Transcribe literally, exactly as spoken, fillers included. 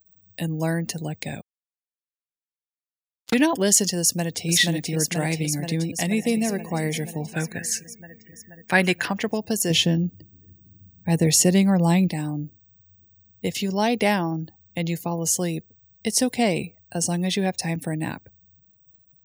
and learn to let go. Do not listen to this meditation if you are driving or doing anything that requires your full focus. Find a comfortable position, either sitting or lying down. If you lie down and you fall asleep, it's okay as long as you have time for a nap.